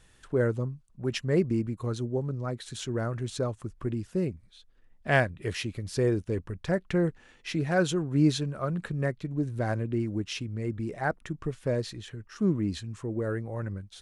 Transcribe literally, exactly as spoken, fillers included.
wear them, which may be because a woman likes to surround herself with pretty things. And if she can say that they protect her, she has a reason unconnected with vanity which she may be apt to profess is her true reason for wearing ornaments.